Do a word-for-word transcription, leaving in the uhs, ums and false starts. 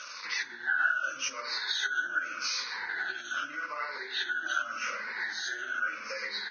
to adjust certain rates and under violation of the contract is certain rate that is